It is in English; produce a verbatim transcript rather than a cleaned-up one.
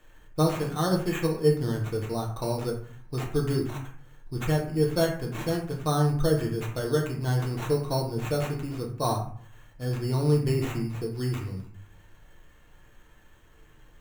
Thus an artificial ignorance, as Locke calls it, was produced, which had the effect of sanctifying prejudice by recognizing so-called necessities of thought as the only bases of reasoning.